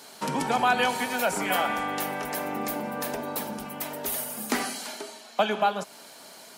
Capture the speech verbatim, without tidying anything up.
O camaleão que diz assim, ó. Olha o balanço.